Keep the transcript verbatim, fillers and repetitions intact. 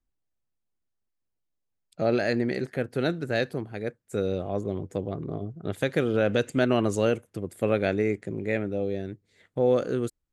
اه الانمي الكرتونات بتاعتهم حاجات آه، عظمة طبعا. اه انا فاكر باتمان وانا صغير كنت بتفرج عليه، كان جامد اوي يعني. هو